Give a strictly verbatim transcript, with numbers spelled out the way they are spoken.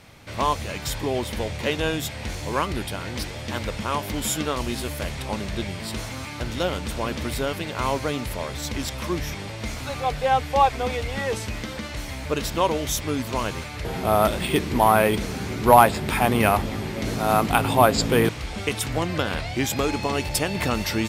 The park explores volcanoes, orangutans and the powerful tsunami's effect on Indonesia, and learns why preserving our rainforests is crucial. They've got down five million years. But it's not all smooth riding. Uh, hit my right pannier um, at high speed. It's one man, his motorbike, ten countries,